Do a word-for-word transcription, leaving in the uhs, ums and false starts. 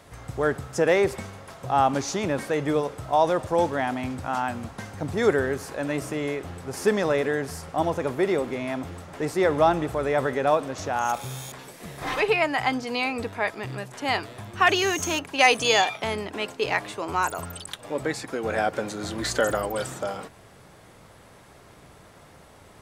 Where today's uh, machinists, they do all their programming on computers, and they see the simulators, almost like a video game. They see it run before they ever get out in the shop. We're here in the engineering department with Tim. How do you take the idea and make the actual model? Well, basically what happens is we start out with uh,